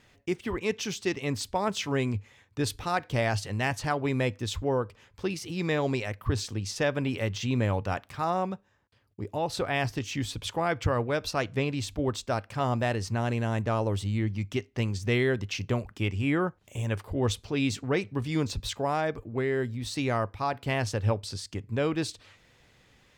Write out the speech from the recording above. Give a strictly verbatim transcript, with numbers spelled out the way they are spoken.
If you're interested in sponsoring this podcast, and that's how we make this work, please email me at chris lee seventy at gmail dot com. We also ask that you subscribe to our website, vandy sports dot com. That is ninety-nine dollars a year. You get things there that you don't get here. And of course, please rate, review, and subscribe where you see our podcast. That helps us get noticed.